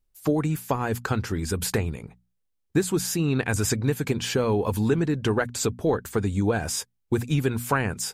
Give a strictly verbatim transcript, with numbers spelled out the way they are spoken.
forty-five countries abstaining. This was seen as a significant show of limited direct support for the U S, with even France,